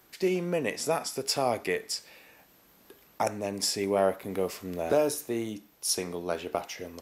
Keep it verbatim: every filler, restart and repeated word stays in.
fifteen minutes, that's the target, and then see where I can go from there. There's the single leisure battery on the